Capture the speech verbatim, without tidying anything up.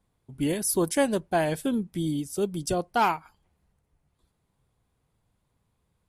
别所占的百分比则比较大。